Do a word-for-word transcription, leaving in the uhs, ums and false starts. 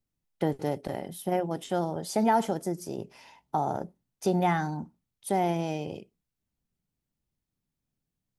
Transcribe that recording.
对对对，所以我就先要求自己，呃，尽量最